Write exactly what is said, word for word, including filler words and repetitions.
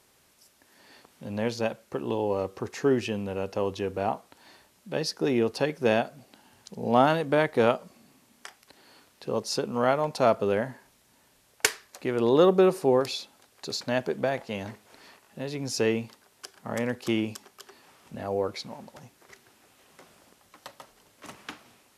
And there's that little uh, protrusion that I told you about. Basically, you'll take that, line it back up till it's sitting right on top of there. Give it a little bit of force to snap it back in. And as you can see, our enter key now works normally.